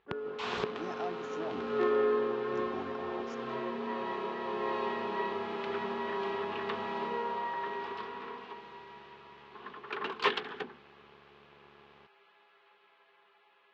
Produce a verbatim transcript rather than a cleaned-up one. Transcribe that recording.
Where are you from? The boy asked.